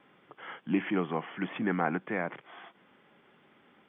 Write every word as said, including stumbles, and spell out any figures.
les philosophes, le cinéma, le théâtre.